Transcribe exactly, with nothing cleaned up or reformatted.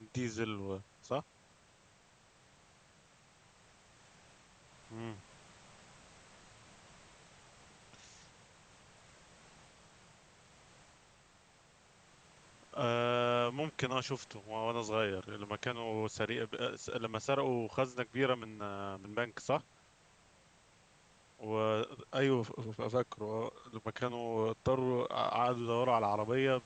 ديزل و... صح. مم. آه ممكن، اه شفته وانا صغير لما كانوا سريع، لما سرقوا خزنة كبيرة من آه، من بنك، صح. وايوه، ف- ف- فاكره، آه، لما كانوا اضطروا قعدوا يدوروا على عربية